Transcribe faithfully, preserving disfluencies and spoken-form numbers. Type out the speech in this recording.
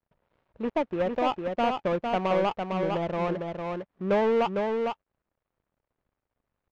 Lisätietoa taas soittamalla numeroon nolla nolla